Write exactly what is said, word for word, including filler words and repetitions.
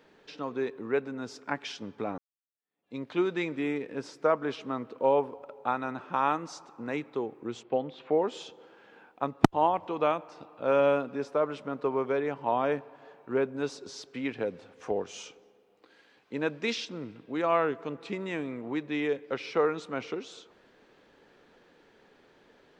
of the Readiness Action Plan, including the establishment of an enhanced NATO response force, and part of that, uh, the establishment of a very high readiness spearhead force. In addition, we are continuing with the assurance measures